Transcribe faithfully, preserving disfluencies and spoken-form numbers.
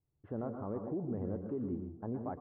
शनाक हांवें खूब मेहनत केल्ली आनी